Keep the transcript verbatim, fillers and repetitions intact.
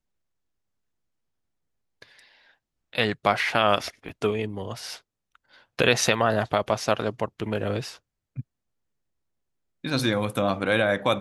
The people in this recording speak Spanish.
El payaso que tuvimos tres semanas para pasarle por primera vez. Eso sí me gustó más, pero era de cuatro.